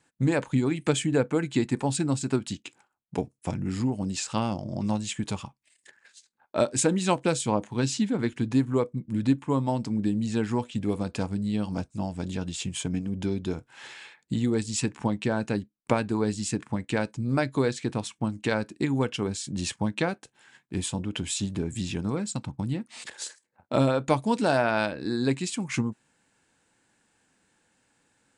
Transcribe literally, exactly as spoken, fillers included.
mais a priori pas celui d'Apple qui a été pensé dans cette optique. Bon, enfin le jour on y sera, on en discutera. Euh, sa mise en place sera progressive avec le, développe- le déploiement donc, des mises à jour qui doivent intervenir maintenant, on va dire d'ici une semaine ou deux, de i O S dix-sept point quatre, iPadOS dix-sept point quatre, macOS quatorze point quatre et watchOS dix point quatre, et sans doute aussi de visionOS, hein, tant qu'on y est. Euh, par contre, la, la question que je me